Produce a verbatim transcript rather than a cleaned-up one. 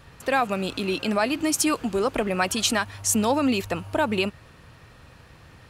С травмами или инвалидностью было проблематично. С новым лифтом проблем